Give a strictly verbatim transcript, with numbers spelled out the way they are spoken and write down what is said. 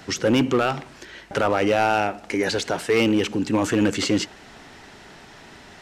sostenible, treballar, que ja s'està fent i es continua fent en eficiència.